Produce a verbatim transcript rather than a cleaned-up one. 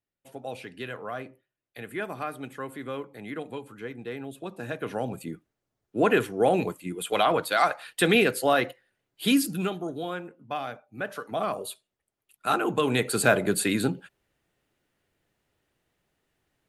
football should get it right. And if you have a Heisman Trophy vote and you don't vote for Jayden Daniels, what the heck is wrong with you? What is wrong with you is what I would say. I, to me, it's like he's the number one by metric miles. I know Bo Nix has had a good season.